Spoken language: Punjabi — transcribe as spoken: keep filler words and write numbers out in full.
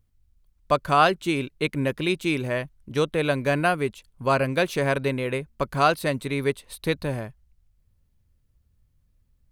ਪਖਾਲ ਝੀਲ ਇੱਕ ਨਕਲੀ ਝੀਲ ਹੈ ਜੋ ਤੇਲੰਗਾਨਾ ਵਿੱਚ ਵਾਰੰਗਲ ਸ਼ਹਿਰ ਦੇ ਨੇੜੇ ਪਖਾਲ ਸੈਂਚਰੀ ਵਿੱਚ ਸਥਿਤ ਹੈ।